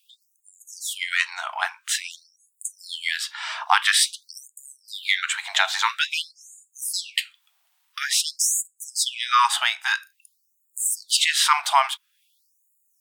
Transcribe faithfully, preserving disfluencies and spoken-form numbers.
in that went for years. I just, how much we can judge this on, but I said to you last week that it's just sometimes